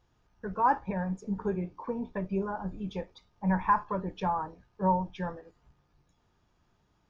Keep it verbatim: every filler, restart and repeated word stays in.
Her godparents included Queen Fadila of Egypt and her half-brother John, Earl German.